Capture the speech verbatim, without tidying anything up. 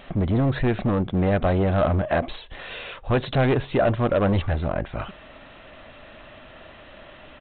Bedienungshilfen und mehr barrierearme Apps. Heutzutage ist die Antwort aber nicht mehr so einfach.